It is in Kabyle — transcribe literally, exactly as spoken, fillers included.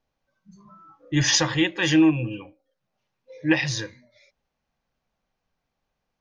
Yefsex yiṭij n unebdu, leḥzen.